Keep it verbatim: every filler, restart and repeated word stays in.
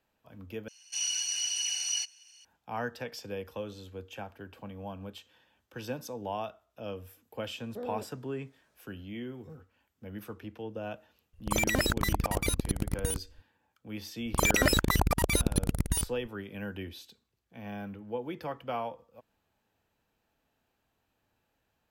I'm given. Our text today closes with chapter twenty-one, which presents a lot of questions, possibly for you or maybe for people that you would be talking to, because we see here uh, slavery introduced. And what we talked about